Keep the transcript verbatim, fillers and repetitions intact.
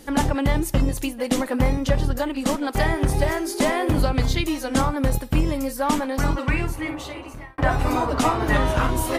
I'm like Eminem, spitting the speeds they don't recommend. Judges are gonna be holding up tens, tens, tens. I'm in Shady's anonymous, the feeling is ominous. Will the real Slim Shady stand up from all the commoners? I'm Slim